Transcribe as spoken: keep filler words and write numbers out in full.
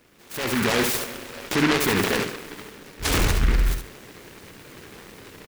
Fuzzy guys, pretty much anything.